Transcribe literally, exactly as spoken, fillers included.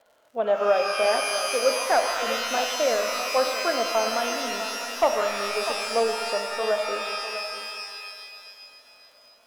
Whenever I sat, it would crouch beneath my chair or spring upon my knees, covering me with its loathsome caresses.